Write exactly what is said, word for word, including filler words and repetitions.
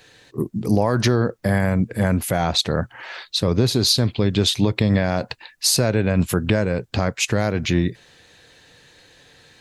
larger and and faster. So this is simply just looking at set it and forget it type strategy.